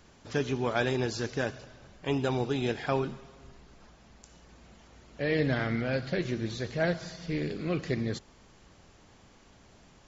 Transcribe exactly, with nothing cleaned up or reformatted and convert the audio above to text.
تجب علينا الزكاة عند مضي الحول؟ أي نعم، تجب الزكاة في ملك النصاب.